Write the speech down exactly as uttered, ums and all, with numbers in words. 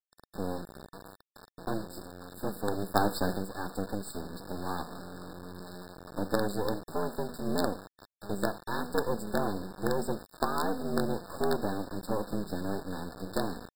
for, for forty-five seconds after it consumes the lava. But there's an important thing to note, is that after it's done, there is a five minute cooldown until it can generate magma again.